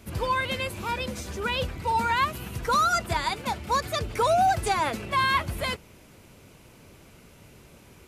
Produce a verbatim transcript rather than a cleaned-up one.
Gordon is heading straight for us? Gordon? What's a Gordon? That's a...